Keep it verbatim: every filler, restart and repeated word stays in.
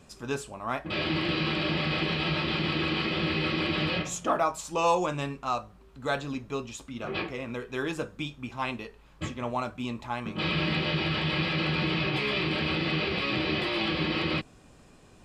It's for this one, all right? Start out slow and then uh, gradually build your speed up, okay? And there, there is a beat behind it, so you're going to want to be in timing.